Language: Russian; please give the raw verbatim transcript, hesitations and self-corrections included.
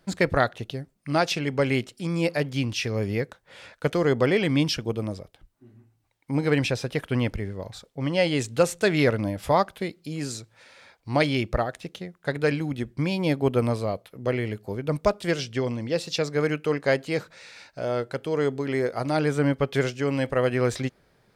В медицинской практике начали болеть и не один человек, которые болели меньше года назад. Мы говорим сейчас о тех, кто не прививался. У меня есть достоверные факты из моей практики, когда люди менее года назад болели ковидом, подтвержденным. Я сейчас говорю только о тех, которые были анализами подтвержденные, проводилось лечение.